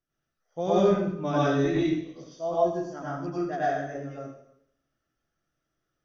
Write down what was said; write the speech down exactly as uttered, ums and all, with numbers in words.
فرم مادری، استاد سمبول در ادبیات